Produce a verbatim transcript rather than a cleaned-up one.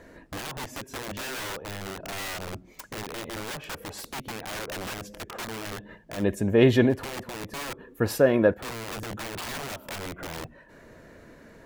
Now he sits in jail in, um, in, in Russia for speaking out against Ukraine and its invasion in twenty twenty-two, for saying that Putin isn't going hard enough on Ukraine.